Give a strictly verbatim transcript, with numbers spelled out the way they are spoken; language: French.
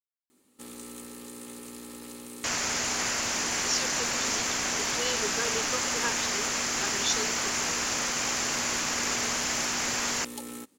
Sur cette musique, écoutez le ballet Porte-Rapier par Michel Foucault.